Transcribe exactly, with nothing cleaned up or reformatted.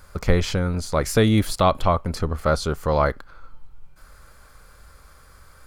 applications. Like say you've stopped talking to a professor for like